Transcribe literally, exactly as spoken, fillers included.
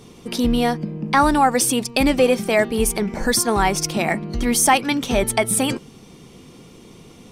leukemia, Eleanor received innovative therapies and personalized care through Siteman Kids at Saint